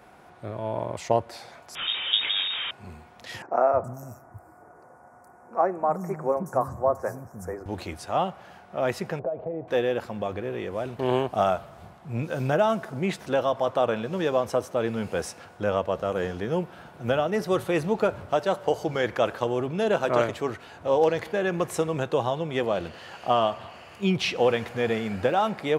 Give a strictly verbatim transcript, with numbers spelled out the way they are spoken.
շատ այն մարդիկ, որոնք կախված են Facebook-ից, հա, այսինքն կայքերի տերերը, խմբագրերը եւ այլն, նրանք միշտ լեղապատառ են լինում եւ անցած տարի նույնպես լեղապատառ են լինում նրանից, որ Facebook-ը հաճախ փոխում է իր կարգավորումները, հաճախ ինչ-որ օրենքներ է մտցնում, հետո հանում եւ այլն։ Ինչ օրենքներ էին դրանք եւ